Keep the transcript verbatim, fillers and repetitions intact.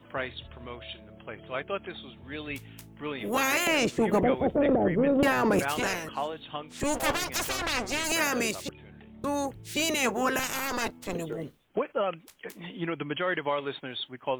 price promotion in place. So I thought this was really brilliant. Why shugaban kasa Najeriya mai shugaban kasa Najeriya mai su shine Bola Ahmed Tinubu. What um, you know, the majority of our listeners, we call them